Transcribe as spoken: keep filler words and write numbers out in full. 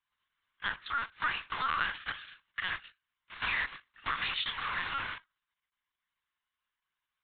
That's pretty cool. That's good. Weird formation.